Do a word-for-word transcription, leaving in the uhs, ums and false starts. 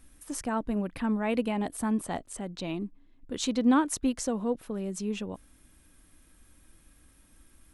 The scalping would come right again at sunset, said Jane, but she did not speak so hopefully as usual.